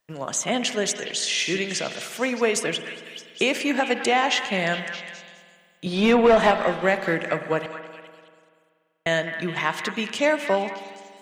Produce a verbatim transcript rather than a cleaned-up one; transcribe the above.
in Los Angeles. There's shootings on the freeways. There's, if you have a dash cam, you will have a record of what, and you have to be careful